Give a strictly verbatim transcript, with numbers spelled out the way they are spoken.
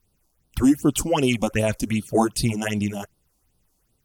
Three for twenty, but they have to be fourteen ninety-nine.